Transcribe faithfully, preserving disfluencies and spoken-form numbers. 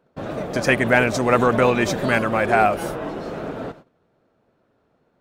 to take advantage of whatever abilities your commander might have.